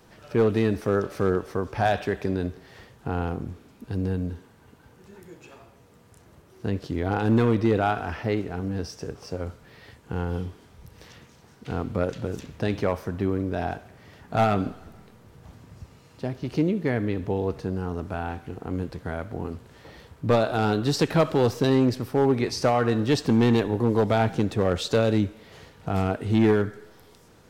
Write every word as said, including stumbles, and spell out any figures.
filled in for, for, for Patrick, and then um, and then. You did a good job. Thank you. I, I know he did. I, I hate I missed it. So, uh, uh, but but thank y'all for doing that. Um, Jackie, can you grab me a bulletin out of the back? I meant to grab one. But uh, just a couple of things before we get started. In just a minute, we're going to go back into our study uh, here.